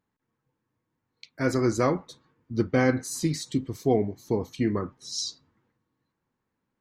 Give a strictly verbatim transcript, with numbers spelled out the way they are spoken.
As a result, the band ceased to perform for a few months.